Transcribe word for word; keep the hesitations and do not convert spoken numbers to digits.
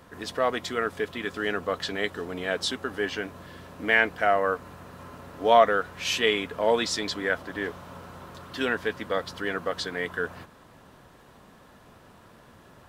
is probably two hundred fifty to three hundred bucks an acre when you add supervision, manpower, water, shade, all these things we have to do. two hundred fifty bucks, three hundred bucks an acre.